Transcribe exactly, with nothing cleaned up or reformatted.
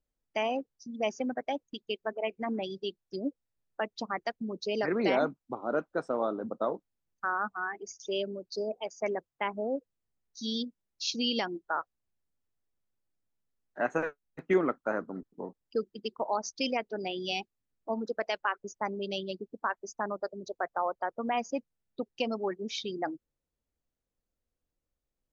है कि वैसे मैं पता है क्रिकेट वगैरह इतना नहीं देखती हूँ, बट जहां तक मुझे फिर भी लगता है, यार, भारत का सवाल है, बताओ। हाँ हाँ, इसलिए मुझे ऐसा लगता है कि श्रीलंका। ऐसा क्यों लगता है तुमको? क्योंकि देखो ऑस्ट्रेलिया तो नहीं है, और मुझे पता है पाकिस्तान भी नहीं है, क्योंकि पाकिस्तान होता तो मुझे पता होता, तो मैं ऐसे तुक्के में बोल रही हूँ श्रीलंका।